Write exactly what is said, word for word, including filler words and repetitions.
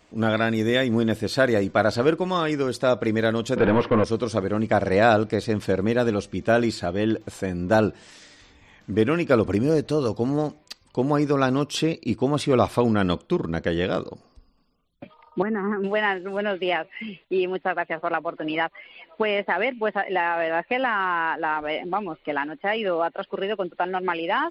Una gran idea y muy necesaria. Y para saber cómo ha ido esta primera noche tenemos con nosotros a Verónica Real, que es enfermera del Hospital Isabel Zendal. Verónica, lo primero de todo, ¿cómo, cómo ha ido la noche y cómo ha sido la fauna nocturna que ha llegado? Buenas, buenas, buenos días y muchas gracias por la oportunidad. Pues a ver, pues la verdad es que la, la vamos que la noche ha ido ha transcurrido con total normalidad.